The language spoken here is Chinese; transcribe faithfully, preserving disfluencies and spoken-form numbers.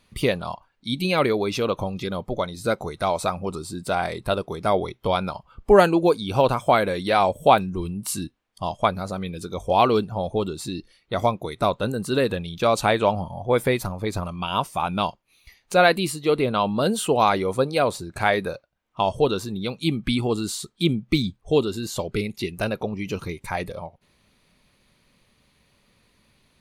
片哦，一定要留维修的空间哦，不管你是在轨道上或者是在它的轨道尾端哦，不然如果以后它坏了要换轮子哦，换它上面的这个滑轮哦，或者是要换轨道等等之类的，你就要拆装哦，会非常非常的麻烦哦。再来第十九点哦，门锁啊有分钥匙开的，好，或者是你用硬币或者是硬币或者是手边简单的工具就可以开的哦。